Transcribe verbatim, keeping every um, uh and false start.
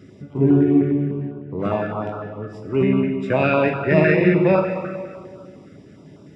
Who last reach I gave up